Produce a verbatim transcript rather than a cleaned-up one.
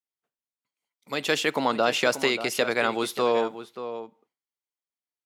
Măi, ce aș recomanda, și asta e chestia pe care am văzut-o